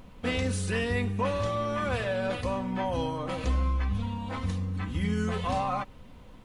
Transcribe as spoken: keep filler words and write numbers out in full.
We sing forevermore. You are